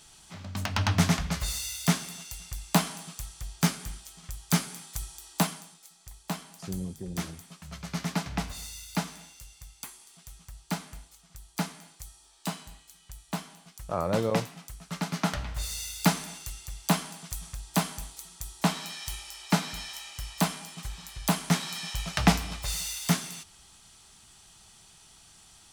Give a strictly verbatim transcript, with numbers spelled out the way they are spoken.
Sim, entendi. Ah, legal.